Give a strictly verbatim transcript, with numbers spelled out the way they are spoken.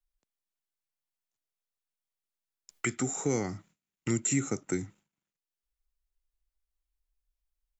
петуха ну тихо ты